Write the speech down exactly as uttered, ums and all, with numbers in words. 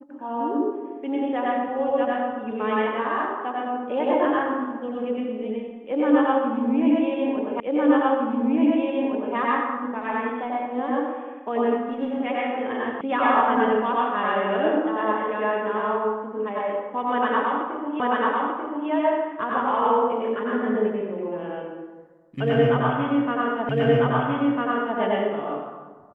Vertrauen bin ich sehr froh, dass die Gemeinde da, dass es Ehrenamtliche so gibt, die sich immer noch die Mühe geben und immer noch die Mühe geben und Herzen reinstecken. Und dieses Projekt ist ja auch eine Vorteile, da ja genau zum Teil kommt man auch diskutiert, aber auch in anderen Religionen. Und es ist auch viel Transparenz.